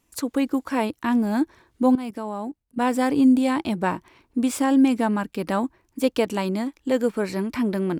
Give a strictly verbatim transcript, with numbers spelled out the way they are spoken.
सौफैगौखाय आङो बङाइगावआव बाजार इण्डिया एबा बिशाल मेगा मार्केटआव जेकेट लायनो लोगोफोरजों थांदोंमोन।